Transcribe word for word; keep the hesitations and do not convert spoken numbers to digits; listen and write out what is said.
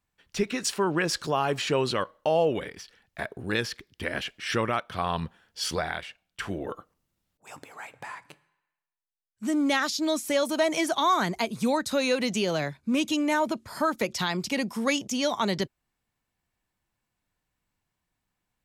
Tickets for Risk live shows are always at risk-show.com slash tour. We'll be right back. The national sales event is on at your Toyota dealer, making now the perfect time to get a great deal on a... De-